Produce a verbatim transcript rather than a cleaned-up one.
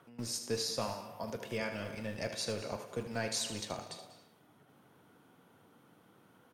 this song on the piano in an episode of Goodnight, Sweetheart.